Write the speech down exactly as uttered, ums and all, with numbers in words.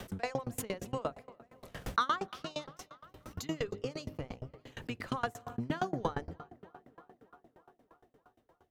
Balaam says, look, I can't do anything because no one